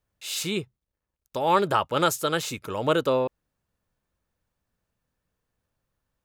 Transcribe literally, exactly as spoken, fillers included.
शी, तोंड धांपनासतना शिंकलो मरे तो.